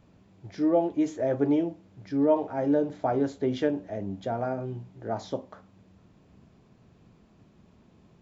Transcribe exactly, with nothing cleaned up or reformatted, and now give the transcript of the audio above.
Jurong East Avenue Jurong Island Fire Station and Jalan Rasok